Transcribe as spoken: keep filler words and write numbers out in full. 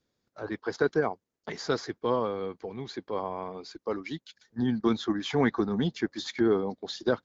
à des prestataires. Et ça, c'est pas, pour nous, c'est pas, c'est pas logique, ni une bonne solution économique, puisque on considère